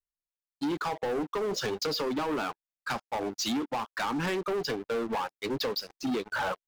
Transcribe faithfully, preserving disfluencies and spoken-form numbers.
以確保工程質素優良及防止或減輕工程對環境造成之影響。